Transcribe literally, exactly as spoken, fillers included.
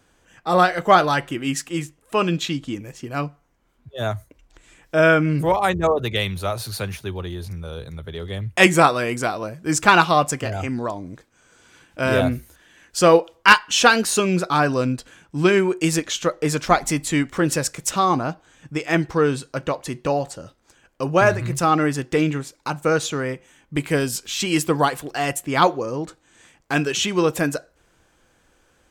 I like. I quite like him. He's he's fun and cheeky in this, you know. Yeah. Um, For what I know of the games, that's essentially what he is in the in the video game. Exactly, exactly. It's kind of hard to get yeah. him wrong. Um, yeah. So at Shang Tsung's island, Liu is extra- is attracted to Princess Kitana, the Emperor's adopted daughter. Aware mm-hmm. that Kitana is a dangerous adversary because she is the rightful heir to the Outworld, and that she will attempt to,